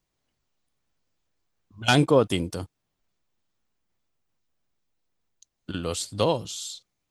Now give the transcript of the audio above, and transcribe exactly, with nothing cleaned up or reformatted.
¿Blanco o tinto? Los dos.